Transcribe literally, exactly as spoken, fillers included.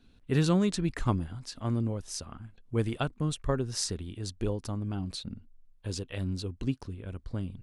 It is only to be come at on the north side, where the utmost part of the city is built on the mountain, as it ends obliquely at a plain.